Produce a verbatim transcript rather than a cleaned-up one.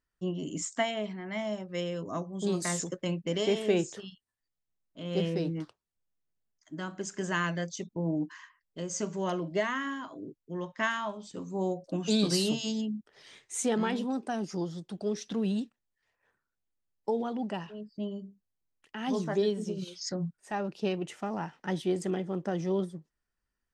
externa, né, ver alguns locais que Isso, eu tenho interesse, perfeito. eh, Perfeito. dar uma pesquisada, tipo, eh, se eu vou alugar o o local, se eu vou Isso. construir, Se é mais né. vantajoso tu construir ou alugar. Sim, sim. Às Vou fazer tudo vezes, isso. sabe o que eu vou te falar? Às vezes é mais vantajoso